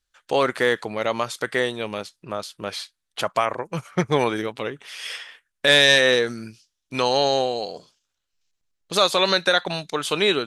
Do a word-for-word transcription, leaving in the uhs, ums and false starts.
porque como era más pequeño, más, más, más chaparro, como digo por ahí, eh, no, o sea, solamente era como por el sonido.